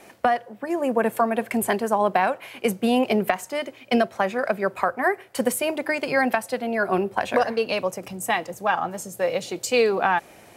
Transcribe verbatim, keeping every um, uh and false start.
But really what affirmative consent is all about is being invested in the pleasure of your partner to the same degree that you're invested in your own pleasure. Well, and being able to consent as well. And this is the issue too. Uh